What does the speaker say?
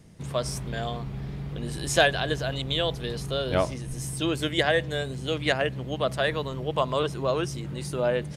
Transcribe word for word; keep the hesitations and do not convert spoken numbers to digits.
fast mehr. Und es ist halt alles animiert, weißt du? Ja. Das ist so, so wie halt eine, so wie halt ein Roboter Tiger oder ein Roboter Maus aussieht. Nicht so halt